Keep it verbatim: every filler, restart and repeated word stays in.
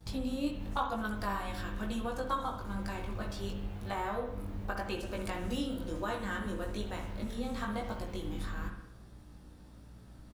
ทีนี้ออกกำลังกายค่ะพอดีว่าจะต้องออกกำลังกายทุกอาทิตย์แล้วปกติจะเป็นการวิ่งหรือว่ายน้ำหรือว่าตีแบดอันนี้ยังทำได้ปกติไหมคะ